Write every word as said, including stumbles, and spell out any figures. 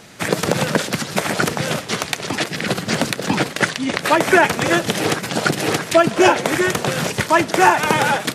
Fight back, nigga! Fight back, nigga! Fight back!